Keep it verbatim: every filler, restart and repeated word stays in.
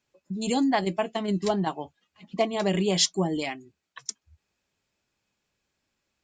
Gironda departamenduan dago, Akitania Berria eskualdean.